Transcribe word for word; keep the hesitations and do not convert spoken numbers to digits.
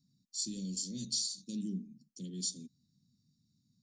Si els raigs de llum travessen